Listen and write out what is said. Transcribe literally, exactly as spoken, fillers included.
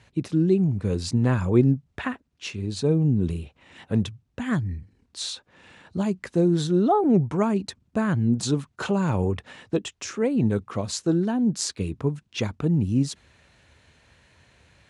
It lingers now in patches only, and bands, like those long bright bands of cloud that train across the landscape of Japanese